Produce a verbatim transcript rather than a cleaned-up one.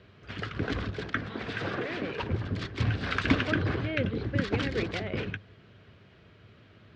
Of course he did, just put it in every day.